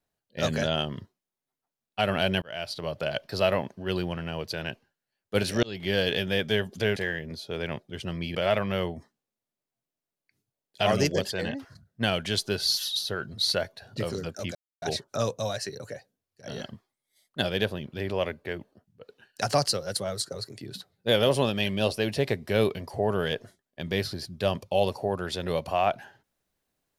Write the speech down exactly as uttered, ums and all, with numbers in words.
And okay. um, I don't. I never asked about that because I don't really want to know what's in it. But it's really good, and they they're they're vegetarians, so they don't. There's no meat. But I don't know. I don't Are know they what's in it. No, just this certain sect Particular, of the people. Okay. Gotcha. Oh, oh, I see. Okay. Gotcha. Um, no, they definitely they eat a lot of goat. But I thought so. That's why I was I was confused. Yeah, that was one of the main meals. They would take a goat and quarter it, and basically dump all the quarters into a pot,